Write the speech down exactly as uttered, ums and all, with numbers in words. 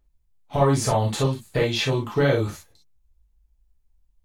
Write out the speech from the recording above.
Horizontal facial growth.